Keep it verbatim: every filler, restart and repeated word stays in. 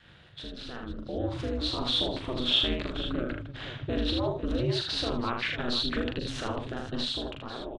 Since then, all things are sought for the sake of the good. It is not risk so much as good itself that is sought by all.